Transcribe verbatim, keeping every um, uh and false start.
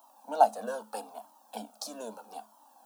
เมื่อไหร่จะเลิกเป็นเนี่ยไอ้ขี้ลืมแบบเนี้ย